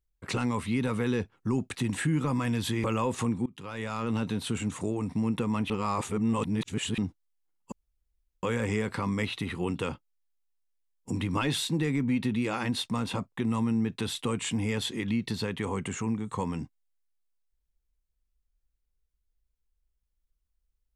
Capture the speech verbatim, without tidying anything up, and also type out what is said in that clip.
Klang auf jeder Welle, lobt den Führer, meine Seele. Im Verlauf von gut drei Jahren hat inzwischen froh und munter manche Rafe im Norden nicht wissen. Euer Heer kam mächtig runter. Um die meisten der Gebiete, die ihr einstmals habt genommen, mit des deutschen Heers Elite seid ihr heute schon gekommen.